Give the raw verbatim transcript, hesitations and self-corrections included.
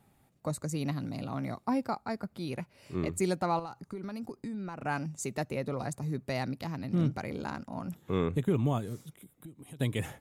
koska siinähän meillä on jo aika, aika kiire. Mm. Et sillä tavalla kyllä mä niinku ymmärrän sitä tietynlaista hypeä, mikä hänen mm. ympärillään on. Mm. Ja kyllä mua jotenkin